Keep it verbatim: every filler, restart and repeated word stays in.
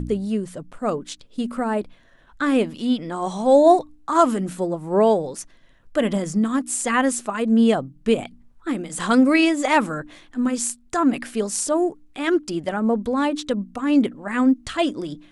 the youth approached, he cried, "I have eaten a whole ovenful of rolls, but it has not satisfied me a bit. I am as hungry as ever, and my stomach feels so empty that I'm obliged to bind it round tightly